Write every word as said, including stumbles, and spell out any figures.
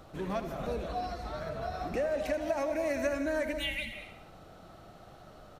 قال كله وريثه ما قنع